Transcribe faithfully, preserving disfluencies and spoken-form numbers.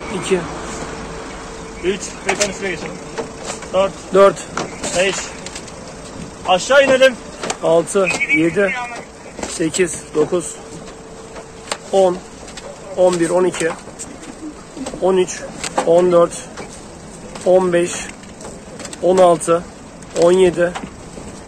iki, üç, beyefendi sıraya geçelim. dört, dört, beş, aşağı inelim. altı, yedi, sekiz, dokuz, on, on bir, on iki, on üç, on dört, on beş, on altı, on yedi,